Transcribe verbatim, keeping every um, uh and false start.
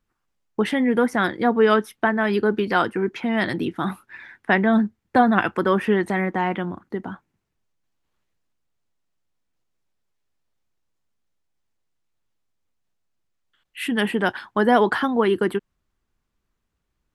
我甚至都想要不要去搬到一个比较就是偏远的地方，反正到哪儿不都是在那儿待着吗？对吧？是的，是的，我在我看过一个就。